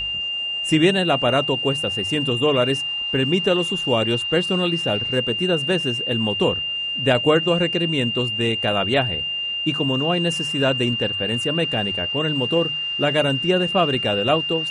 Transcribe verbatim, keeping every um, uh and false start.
Si bien el aparato cuesta seiscientos dólares, permite a los usuarios personalizar repetidas veces el motor, de acuerdo a requerimientos de cada viaje. Y como no hay necesidad de interferencia mecánica con el motor, la garantía de fábrica del auto